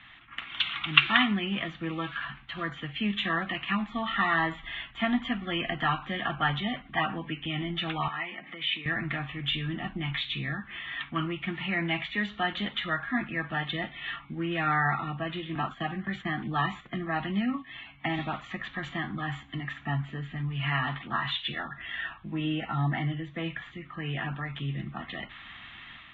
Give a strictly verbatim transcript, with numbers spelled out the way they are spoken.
And finally, as we look towards the future, the Council has tentatively adopted a budget that will begin in July of this year and go through June of next year. When we compare next year's budget to our current year budget, we are uh, budgeting about seven percent less in revenue and about six percent less in expenses than we had last year. We um, and it is basically a break-even budget.